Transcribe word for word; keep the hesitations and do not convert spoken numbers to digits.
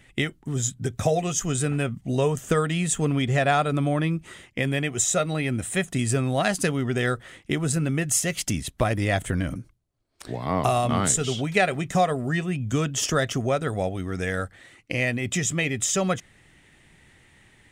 It was the coldest was in the low thirties when we'd head out in the morning, and then it was suddenly in the fifties. And the last day we were there, it was in the mid sixties by the afternoon. Wow! Um, nice. So that we got it. We caught a really good stretch of weather while we were there, and it just made it so much.